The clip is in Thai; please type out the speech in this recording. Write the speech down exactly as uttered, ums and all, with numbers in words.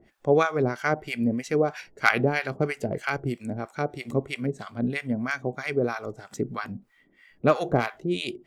เพราะว่าเวลาค่าพิมพ์เนี่ยไม่ใช่ว่าขายได้แล้วค่อยไปจ่ายค่าพิมพ์นะครับค่าพิมพ์เขาพิมพ์ให้ สามพัน เล่มอย่างมากเขาก็ให้เวลาเราสามสิบวันแล้วโอกาสที่